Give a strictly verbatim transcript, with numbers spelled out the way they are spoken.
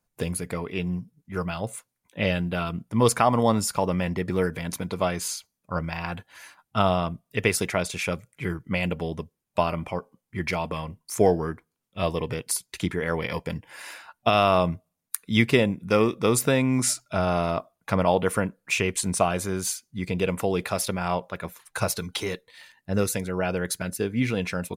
things that go in your mouth. And um, the most common one is called a mandibular advancement device, or a M A D. Um, it basically tries to shove your mandible, the bottom part, your jawbone, forward a little bit to keep your airway open. Um, you can, those, those things uh, come in all different shapes and sizes. You can get them fully custom out, like a custom kit. And those things are rather expensive. Usually insurance will